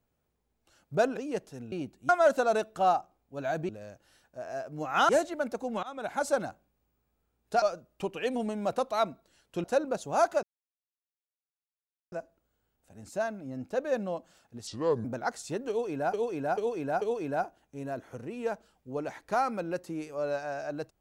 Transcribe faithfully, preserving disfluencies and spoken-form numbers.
بل عية العيد معاملة الأرقاء والعبيد يجب أن تكون معاملة حسنة، تطعمهم مما تطعم، تلبس، وهكذا. فالإنسان ينتبه أنه الإسلام بالعكس يدعو إلى إلى إلى إلى إلى الحرية والأحكام التي التي